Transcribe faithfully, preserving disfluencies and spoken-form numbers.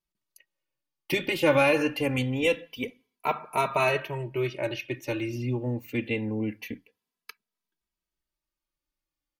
Typischerweise terminiert die Abarbeitung durch eine Spezialisierung für den Nulltyp.